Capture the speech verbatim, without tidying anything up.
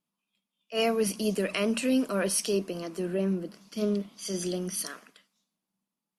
Air was either entering or escaping at the rim with a thin, sizzling sound.